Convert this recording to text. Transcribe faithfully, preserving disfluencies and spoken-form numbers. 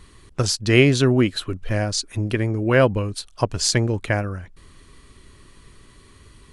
Thus days or weeks would pass in getting the whaleboats up a single cataract.